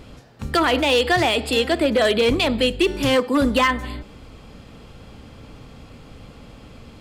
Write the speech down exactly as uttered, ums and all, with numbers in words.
Câu hỏi này có lẽ chỉ có thể đợi đến em vê tiếp theo của Hương Giang.